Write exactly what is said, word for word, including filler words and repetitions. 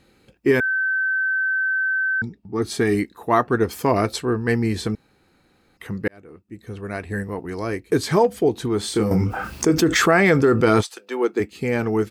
in, let's say, cooperative thoughts, or maybe some combative because we're not hearing what we like, it's helpful to assume that they're trying their best to do what they can with